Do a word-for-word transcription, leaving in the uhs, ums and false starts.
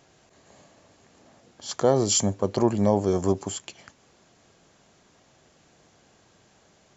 сказочный патруль новые выпуски